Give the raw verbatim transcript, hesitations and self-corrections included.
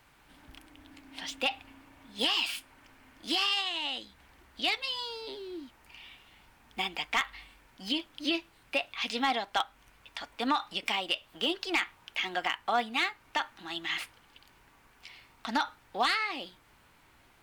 そしてイエス、イエーイ、ユミー。なんだかゆゆって始まる音、とっても愉快で元気な単語が多いなと思います。この Why